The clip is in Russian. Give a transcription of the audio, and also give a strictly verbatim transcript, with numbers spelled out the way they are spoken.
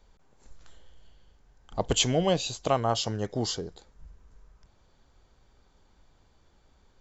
А почему моя сестра наша мне кушает?